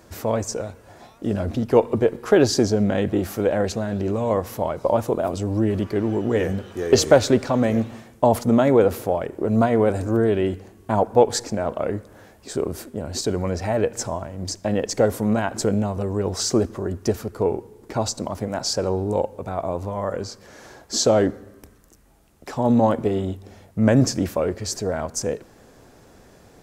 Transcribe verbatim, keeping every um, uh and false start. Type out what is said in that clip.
Fighter, you know, he got a bit of criticism maybe for the Eris Landry-Lara fight, but I thought that was a really good win, yeah, yeah, especially yeah. coming after the Mayweather fight, when Mayweather had really outboxed Canelo. He sort of, you know, stood him on his head at times, and yet to go from that to another real slippery, difficult custom, I think that said a lot about Alvarez. So Khan might be mentally focused throughout it.